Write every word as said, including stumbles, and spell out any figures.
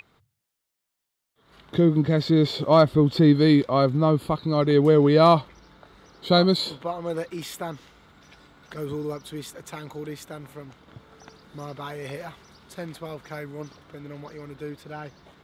Kugan Cassius, I F L T V. I have no fucking idea where we are. Seamus? The bottom of the East Stand. Goes all the way up to East, a town called East Stand from Marbella here. ten, twelve K run, depending on what you want to do today.